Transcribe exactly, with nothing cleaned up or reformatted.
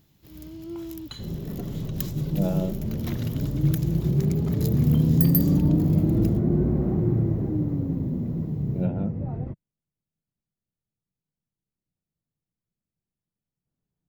Aham. Aham.